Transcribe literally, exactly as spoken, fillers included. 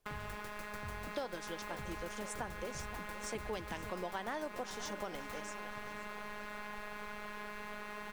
Todos los partidos restantes se cuentan como ganado por sus oponentes.